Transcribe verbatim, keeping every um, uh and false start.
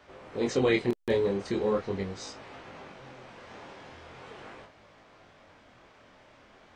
Link's Awakening and two Oracle games.